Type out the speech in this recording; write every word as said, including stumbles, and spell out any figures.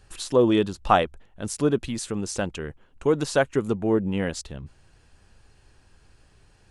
slowly at his pipe and slid a piece from the center toward the sector of the board nearest him.